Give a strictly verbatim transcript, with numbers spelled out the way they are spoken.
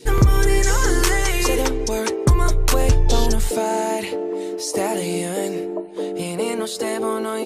The morning all late. Say the word, on my way, bonafide stallion. Ain't no stable, no.